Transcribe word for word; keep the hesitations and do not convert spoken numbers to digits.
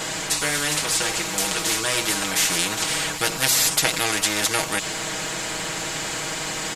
experimental circuit board that we made in the machine, but this technology is not ready.